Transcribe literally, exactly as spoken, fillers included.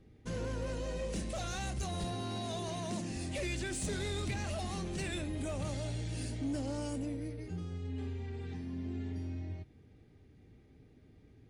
봐도 잊을 수가 없는 걸 나는